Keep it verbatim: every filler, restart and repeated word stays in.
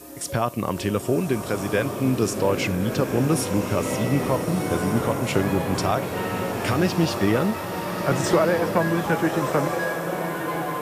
Experten am Telefon, den Präsidenten des Deutschen Mieterbundes, Lukas Siebenkotten. Herr Siebenkotten, schönen guten Tag. Kann ich mich wehren? Also zuallererst mal muss ich natürlich den Vermieter